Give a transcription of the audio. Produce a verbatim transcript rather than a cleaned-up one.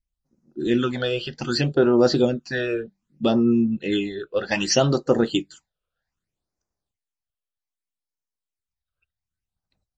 es lo que me dijiste recién, pero básicamente van eh, organizando estos registros.